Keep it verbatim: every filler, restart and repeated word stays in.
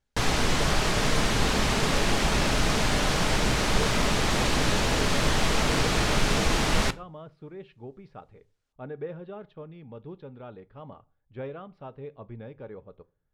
સુરેશ ગોપી સાથે અને બે હજાર છની મધુચંદ્રા લેખામાં જયરામ સાથે અભિનય કર્યો હતો.